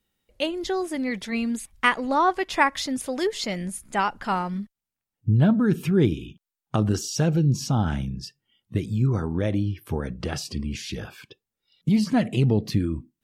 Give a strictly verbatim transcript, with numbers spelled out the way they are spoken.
Angels in your dreams at law of attraction solutions dot com. Number three of the seven signs that you are ready for a destiny shift. You're just not able to